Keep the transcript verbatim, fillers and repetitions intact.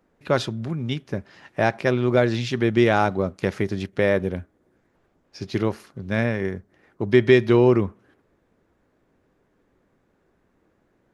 que eu acho bonita é aquele lugar de a gente beber água, que é feito de pedra. Você tirou, né? O bebedouro.